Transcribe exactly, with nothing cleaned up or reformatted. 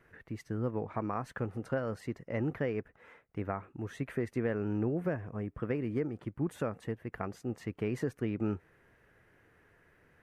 De steder, hvor Hamas koncentrerede sit angreb, det var musikfestivalen Nova og i private hjem i kibbutzer tæt ved grænsen til Gazastriben.